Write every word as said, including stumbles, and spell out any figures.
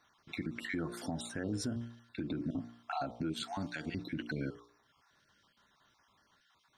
L'agriculture française de demain a besoin d'agriculteurs.